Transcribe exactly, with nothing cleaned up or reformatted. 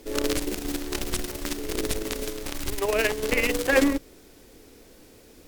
No existen